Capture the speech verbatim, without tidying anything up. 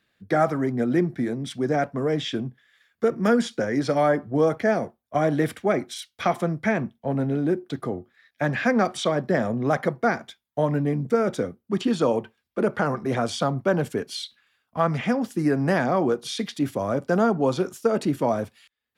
gathering Olympians with admiration, but most days I work out. I lift weights, puff and pant on an elliptical, and hang upside down like a bat on an inverter, which is odd, but apparently has some benefits. I'm healthier now at sixty-five than I was at thirty-five,